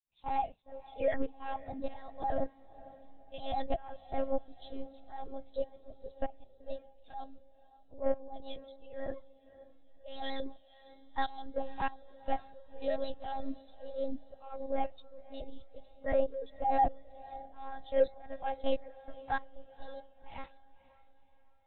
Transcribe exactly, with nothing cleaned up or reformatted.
Actually, we have a download, and also we'll choose from a few of the second link from where one is here, and um, they have the best really young students on the rest of maybe sixth grade or so. Uh, chose one of my favorite classes, so